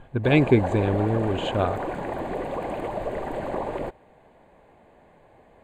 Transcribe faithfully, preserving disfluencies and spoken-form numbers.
The bank examiner was shocked.